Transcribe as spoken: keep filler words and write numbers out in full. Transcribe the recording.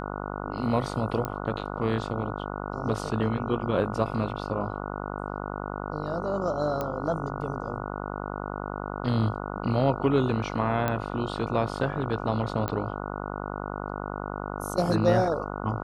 مرسى مطروح كانت كويسة برضه، مرسى بس اليومين دول مطروح. بقت زحمة بصراحة. هي هذا بقى لمت جامد أوي. امم ما هو كل اللي مش معاه فلوس يطلع الساحل بيطلع مرسى مطروح، الساحل لأن هي بقى. حلوة.